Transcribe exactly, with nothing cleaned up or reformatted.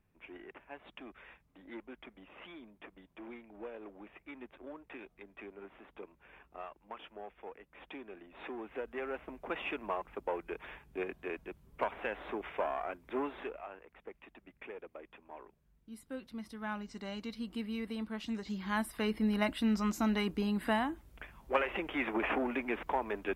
It has to be able to be seen to be doing well within its own internal system, uh, much more for externally. So uh, there are some question marks about the, the, the, the process so far, and those are expected to be cleared up by tomorrow. You spoke to Mister Rowley today. Did he give you the impression that he has faith in the elections on Sunday being fair? Well, I think he's withholding his comment